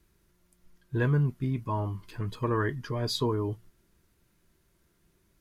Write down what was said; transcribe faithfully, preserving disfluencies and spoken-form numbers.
Lemon bee balm can tolerate dry soil.